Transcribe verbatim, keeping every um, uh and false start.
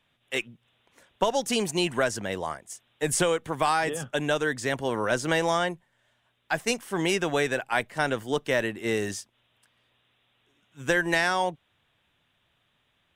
it, bubble teams need resume lines. And so it provides yeah. another example of a resume line. I think for me, the way that I kind of look at it is they're now